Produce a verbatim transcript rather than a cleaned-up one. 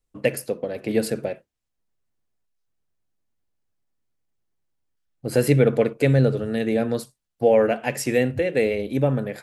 contexto para que yo sepa. O sea, sí, pero ¿por qué me lo troné? Digamos, por accidente de iba manejando.